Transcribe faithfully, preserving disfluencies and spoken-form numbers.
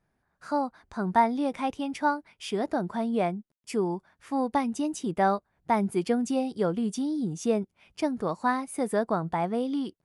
后捧瓣略开天窗，舌短宽圆，主腹半尖起兜，瓣子中间有绿金引线，正朵花色泽广白微绿。